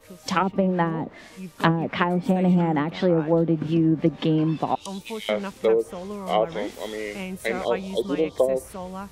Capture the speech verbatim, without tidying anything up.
topping that, uh, Kyle Shanahan actually awarded you the game ball. Unfortunately enough to have solar on my roof, and so I use my excess solar